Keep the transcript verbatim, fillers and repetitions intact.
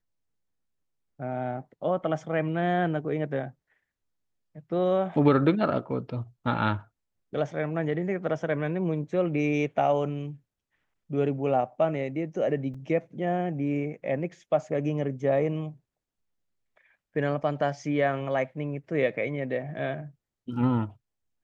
Uh, oh, Telas Remnant, aku ingat ya. Itu oh, baru dengar aku tuh. Heeh. Telas Remnant. Jadi ini Telas Remnant ini muncul di tahun dua ribu delapan ya. Dia tuh ada di gapnya di Enix pas lagi ngerjain Final Fantasy yang Lightning itu ya kayaknya deh. Uh. Hmm.